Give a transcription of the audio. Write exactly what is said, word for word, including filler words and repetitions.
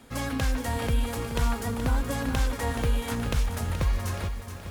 Мандарин, много-много мандарин.